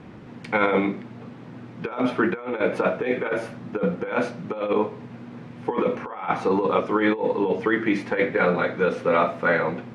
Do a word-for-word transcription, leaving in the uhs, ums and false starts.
Um, Dumbs for Donuts, I think that's the best bow for the price. A, little, a three little, little three-piece takedown like this that I found.